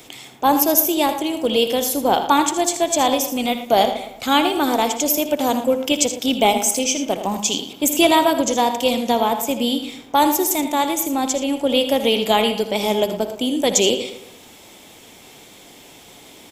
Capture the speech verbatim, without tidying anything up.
पाँच सौ अस्सी यात्रियों को लेकर सुबह पाँच बजकर चालीस मिनट पर ठाणे महाराष्ट्र से पठानकोट के चक्की बैंक स्टेशन पर पहुंची। इसके अलावा गुजरात के अहमदाबाद से भी पाँच सौ सैंतालीस हिमाचलियों को लेकर रेलगाड़ी दोपहर लगभग तीन बजे